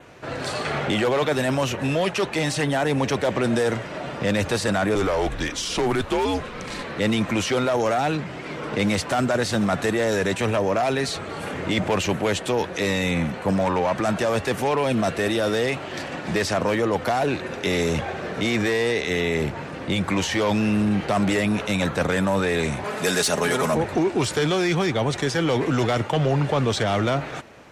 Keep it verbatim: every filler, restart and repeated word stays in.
Y yo creo que tenemos mucho que enseñar y mucho que aprender en este escenario de la O C D E, sobre todo en inclusión laboral, en estándares en materia de derechos laborales y por supuesto, eh, como lo ha planteado este foro, en materia de desarrollo local eh, y de eh, inclusión también en el terreno de, del desarrollo Pero, económico. Usted lo dijo, digamos que es el lugar común cuando se habla